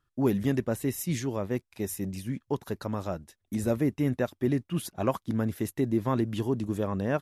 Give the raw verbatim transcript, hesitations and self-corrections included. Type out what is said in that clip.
où elle vient de passer six jours avec ses dix-huit autres camarades. Ils avaient été interpellés tous alors qu'ils manifestaient devant les bureaux du gouverneur